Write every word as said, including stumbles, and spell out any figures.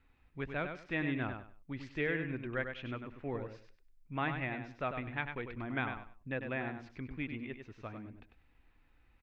Without standing up, we stared in the direction of the forest, my hand stopping halfway to my mouth, Ned Land's completing its assignment.